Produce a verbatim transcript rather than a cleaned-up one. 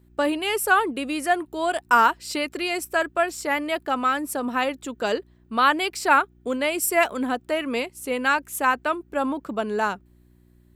पहिनेसँ division core आ क्षेत्रीय स्तर पर सैन्य कमान सम्हारि चुकल मानेकशॉ उन्नैस सए उनहत्तरि मे सेनाक सातम प्रमुख बनलाह।